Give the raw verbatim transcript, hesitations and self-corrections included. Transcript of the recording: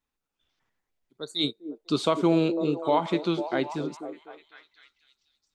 Tipo assim, tu sofre um, um corte e tu, aí tu